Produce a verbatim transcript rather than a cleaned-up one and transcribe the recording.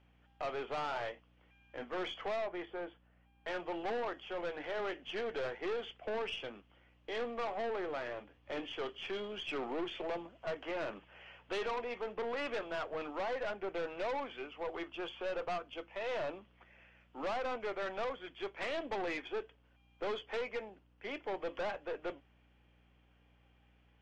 of his eye. In verse twelve he says, and the Lord shall inherit Judah his portion in the Holy Land, and shall choose Jerusalem again. They don't even believe in that one. Right under their noses, what we've just said about Japan, right under their noses, Japan believes it. Those pagan people, the, the, the